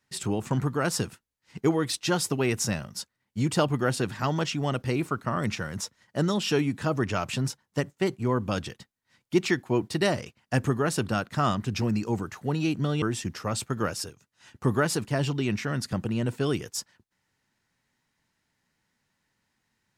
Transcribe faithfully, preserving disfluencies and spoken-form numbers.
tool from Progressive. It works just the way it sounds. You tell Progressive how much you want to pay for car insurance, and they'll show you coverage options that fit your budget. Get your quote today at Progressive dot com to join the over twenty-eight million who trust Progressive. Progressive Casualty Insurance Company and Affiliates.